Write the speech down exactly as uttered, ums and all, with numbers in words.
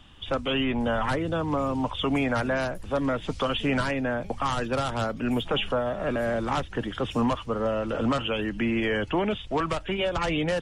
سبعين عينة مقسومين على ثم ستة وعشرين عينة وقع إجراها بالمستشفى العسكري قسم المخبر المرجعي بتونس، والبقية العينات